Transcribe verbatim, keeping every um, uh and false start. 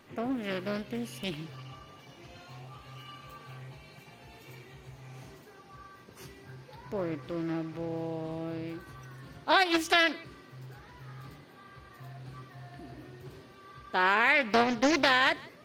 Dobrze, don't touch him. Poor na boy. Ah, instant! Tar, don't do that!